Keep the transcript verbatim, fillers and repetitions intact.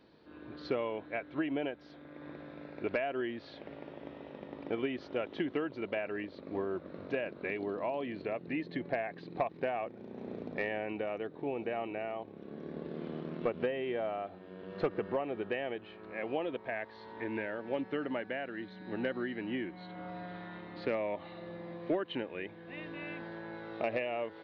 So at three minutes, the batteries, at least uh, two-thirds of the batteries were dead. They were all used up. These two packs puffed out, and uh, they're cooling down now. But they uh, took the brunt of the damage. And one of the packs in there, one-third of my batteries were never even used. So fortunately, I have